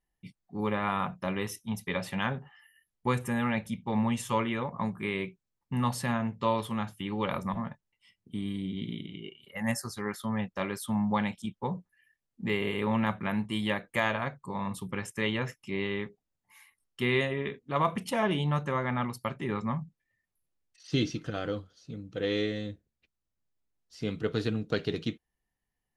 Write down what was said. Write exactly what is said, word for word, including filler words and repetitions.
figura tal vez inspiracional, puedes tener un equipo muy sólido, aunque no sean todos unas figuras, ¿no? Y en eso se resume tal vez un buen equipo de una plantilla cara con superestrellas que, que la va a pichar y no te va a ganar los partidos, ¿no? Sí, sí, claro. Siempre, siempre pues en un- cualquier equipo.